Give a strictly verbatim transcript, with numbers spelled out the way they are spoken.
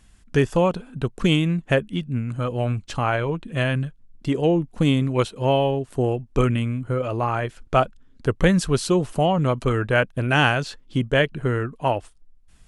They thought the queen had eaten her own child, and the old queen was all for burning her alive, but the prince was so fond of her that at last he begged her off.